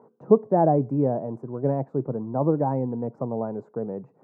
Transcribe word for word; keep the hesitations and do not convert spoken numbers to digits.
took that idea and said, we're going to actually put another guy in the mix on the line of scrimmage